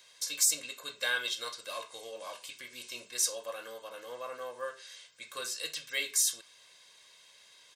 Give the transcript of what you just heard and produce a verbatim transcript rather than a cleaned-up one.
Fixing liquid damage, not with alcohol. I'll keep repeating this over and over and over and over because it breaks with